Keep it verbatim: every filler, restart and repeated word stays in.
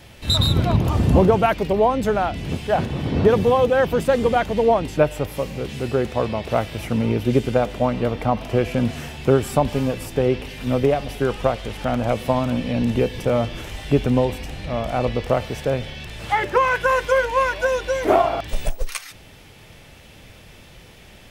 We'll go back with the ones or not? Yeah. Get a blow there for a second, go back with the ones. That's the, the, the great part about practice for me is we get to that point, you have a competition, there's something at stake. You know, the atmosphere of practice, trying to have fun and, and get, uh, get the most uh, out of the practice day. Hey, two, two, three, one, two, three.